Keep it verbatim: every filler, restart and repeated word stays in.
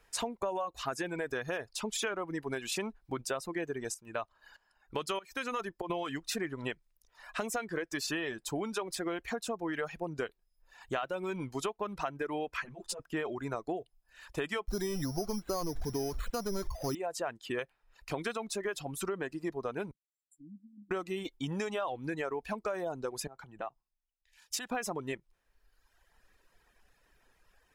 성과와 과제는에 대해 청취자 여러분이 보내주신 문자 소개해드리겠습니다. 먼저 휴대전화 뒷번호 육칠일육 님. 항상 그랬듯이 좋은 정책을 펼쳐 보이려 해본들. 야당은 무조건 반대로 발목 잡기에 올인하고 대기업들이 유보금 쌓아놓고도 투자 등을 거의 하지 않기에 경제정책에 점수를 매기기보다는 능력이 있느냐 없느냐로 평가해야 한다고 생각합니다. 칠팔삼오 님.